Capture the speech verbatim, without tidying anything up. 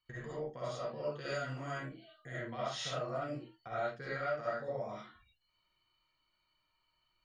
Pasaportea nuen enbaxadan ateratakoa.